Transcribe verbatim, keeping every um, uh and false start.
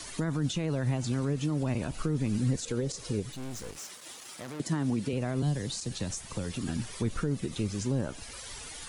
Reverend Shaler has an original way of proving the historicity of Jesus. Every time we date our letters, suggests the clergyman, we prove that Jesus lived.